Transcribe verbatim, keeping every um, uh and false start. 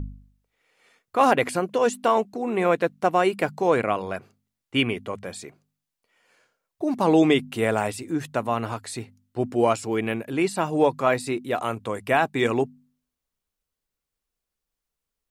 Kahdeksantoista on kunnioitettava ikä koiralle, Timi totesi. Kumpa lumikki eläisi yhtä vanhaksi, pupuasuinen Lisa huokaisi ja antoi kääpiölup...